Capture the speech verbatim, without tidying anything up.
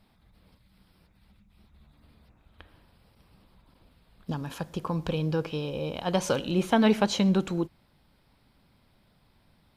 No, ma infatti comprendo che adesso li stanno rifacendo tutti.